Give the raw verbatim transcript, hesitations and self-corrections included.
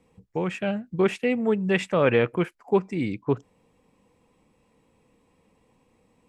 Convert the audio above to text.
Poxa, gostei muito da história. cus- Curti, curti.